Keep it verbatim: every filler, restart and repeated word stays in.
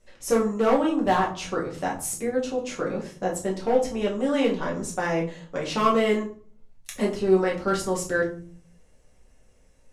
So knowing that truth, that spiritual truth that's been told to me a million times by my shaman and through my personal spirit